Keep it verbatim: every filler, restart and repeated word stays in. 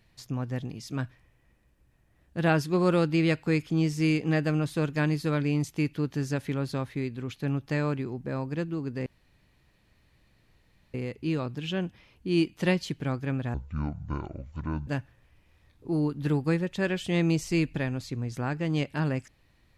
postmodernizma. Razgovor o Divjakoj knjizi nedavno su organizovali Institut za filozofiju i društvenu teoriju u Beogradu, gde je i održan i treći program rada. U drugoj večerašnjoj emisiji prenosimo izlaganje, a lekcija